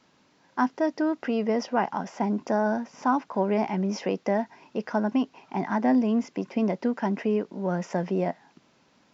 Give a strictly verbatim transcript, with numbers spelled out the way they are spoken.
after two previous right of centre south Korean administrators economic and other links between the two countries were severed